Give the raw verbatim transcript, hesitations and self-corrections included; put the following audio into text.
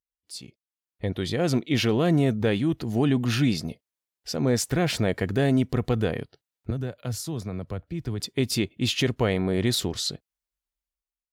Энтузиазм и желание дают волю к жизни. Самое страшное, когда они пропадают. Надо осознанно подпитывать эти исчерпаемые ресурсы.